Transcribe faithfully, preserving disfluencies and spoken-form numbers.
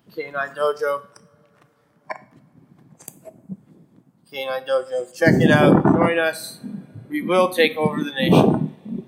Canine Dojo. Canine Dojo. Check it out. Join us. We will take over the nation.